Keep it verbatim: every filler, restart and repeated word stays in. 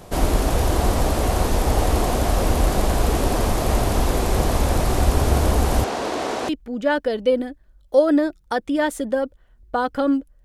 पूजा करदे न ओह् न अतिया सिदब, पाखंब